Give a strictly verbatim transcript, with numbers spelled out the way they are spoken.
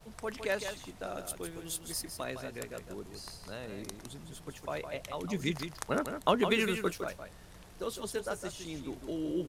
O podcast que está disponível nos principais agregadores, né? Inclusive no Spotify é áudio e vídeo, né? Áudio e vídeo no Spotify. Então, se você está assistindo ou